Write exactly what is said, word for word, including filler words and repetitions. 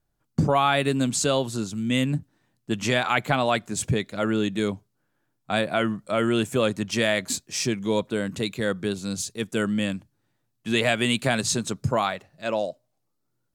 pride in themselves as men. The Jag, I kind of like this pick. I really do. I, I I really feel like the Jags should go up there and take care of business if they're men. Do they have any kind of sense of pride at all?